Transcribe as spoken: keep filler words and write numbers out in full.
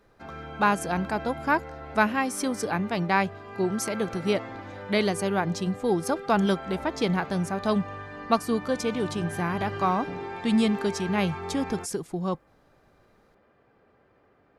Ba dự án cao tốc khác và hai siêu dự án vành đai cũng sẽ được thực hiện. Đây là giai đoạn chính phủ dốc toàn lực để phát triển hạ tầng giao thông. Mặc dù cơ chế điều chỉnh giá đã có, tuy nhiên cơ chế này chưa thực sự phù hợp.